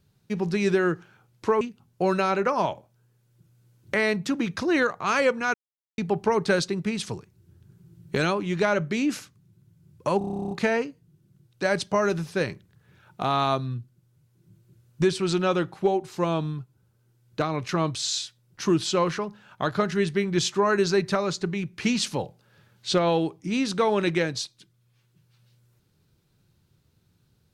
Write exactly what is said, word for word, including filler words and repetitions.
people to either pro or not at all. And to be clear, I am not people protesting peacefully. You know, you got a beef? Okay, that's part of the thing. Um, this was another quote from Donald Trump's Truth Social. Our country is being destroyed as they tell us to be peaceful. So he's going against